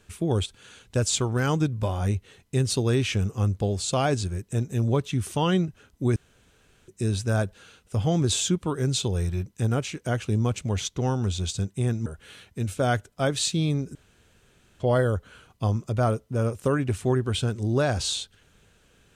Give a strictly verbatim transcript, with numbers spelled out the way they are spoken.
forced that's surrounded by insulation on both sides of it. And and what you find with is that the home is super insulated and actually much more storm resistant. And in fact, I've seen require um, about, about thirty to forty percent less